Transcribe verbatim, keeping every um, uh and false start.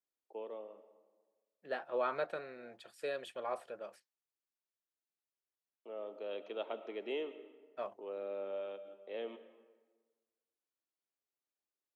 كورة. لأ، هو عامةً شخصية مش من العصر ده أصلًا. آه، ك كده حد قديم آه. وأيام